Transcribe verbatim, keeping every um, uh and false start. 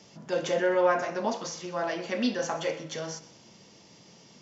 the general one like the more specific one like you can meet the subject teachers